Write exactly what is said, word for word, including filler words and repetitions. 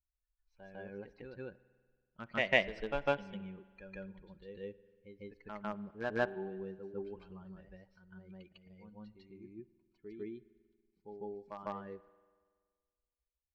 So, so let's get to it. Okay, okay, so the first thing you're going, going to want to do is become level with the waterline like this and make a one, two, three, four, five,